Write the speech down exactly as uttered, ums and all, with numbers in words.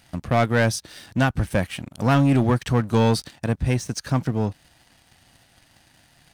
on progress, not perfection, allowing you to work toward goals at a pace that's comfortable